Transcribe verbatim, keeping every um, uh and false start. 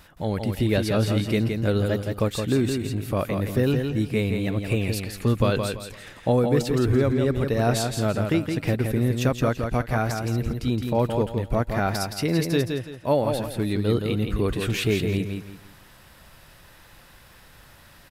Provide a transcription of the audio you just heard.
Og de fik altså også igen noget rigtig godt løs inden for N F L-ligaen i amerikansk fodbold. Og hvis du vil høre mere på deres nørderi, så kan du finde Chopblock podcast inde på din foretrukne podcast tjeneste, og også følge med inde på det sociale medie.